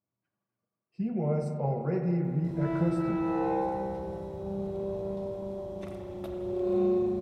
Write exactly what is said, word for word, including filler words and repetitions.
He was already reaccustomed.